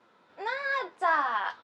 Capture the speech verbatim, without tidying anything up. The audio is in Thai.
น่าจะ